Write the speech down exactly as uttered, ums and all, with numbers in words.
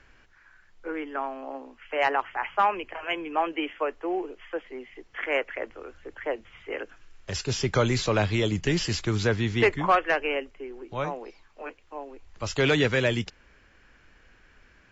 Eux, ils l'ont fait à leur façon, mais quand même, ils montrent des photos. Ça, c'est, c'est très, très dur. C'est très difficile. Est-ce que c'est collé sur la réalité? C'est ce que vous avez vécu? C'est proche de la réalité, oui. Ouais? Oh, oui, oui, oh, oui. Parce que là, il y avait la liquidité.